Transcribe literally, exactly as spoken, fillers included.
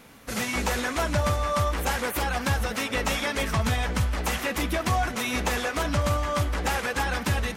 دل منو سر به سرم نزا دیگه دیگه میخوامه تیکه تیکه بردی دل منو در به درم کردی